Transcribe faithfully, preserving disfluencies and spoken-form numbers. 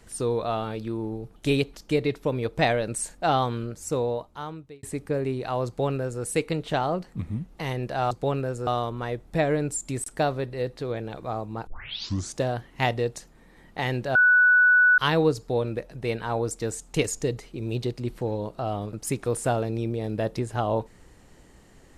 So uh, you get get it from your parents. Um, so I'm basically, I was born as a second child, mm-hmm. and I was born as a, uh, my parents discovered it when uh, my sister had it, and uh, I was born. Then I was just tested immediately for um, sickle cell anemia, and that is how